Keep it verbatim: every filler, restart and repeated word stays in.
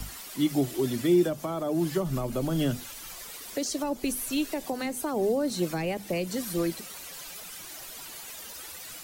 Igor Oliveira para o Jornal da Manhã. O Festival Psica começa hoje, vai até dezoito.